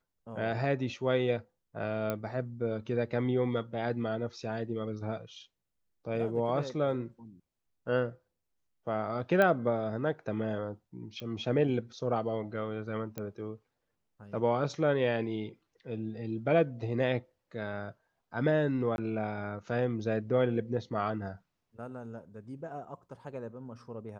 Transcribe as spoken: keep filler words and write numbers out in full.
آه، اه. هادي شوية. أه بحب كده كام يوم ابقى قاعد مع نفسي عادي ما بزهقش. لا طيب ده كده هيبقى زي واصلا الفل. اه فكده ابقى هناك تمام، مش مش همل بسرعة بقى والجو ده زي ما انت بتقول. طب ايوه. هو اصلا يعني ال- البلد هناك آه، امان ولا فاهم زي الدول اللي بنسمع عنها؟ لا لا لا، ده دي بقى اكتر حاجه اليابان مشهوره بيها.